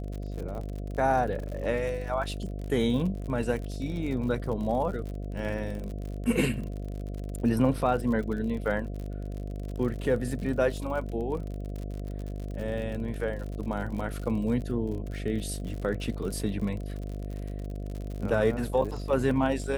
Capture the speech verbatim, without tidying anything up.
Será? Cara, é, eu acho que tem, mas aqui onde é que eu moro, é, eles não fazem mergulho no inverno, porque a visibilidade não é boa é, no inverno do mar. O mar fica muito cheio de partículas de sedimento. Daí ah, eles voltam a fazer mais é,